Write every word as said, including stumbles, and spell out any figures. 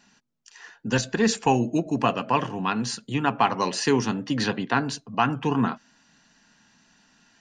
Després fou ocupada pels romans i una part dels seus antics habitants van tornar.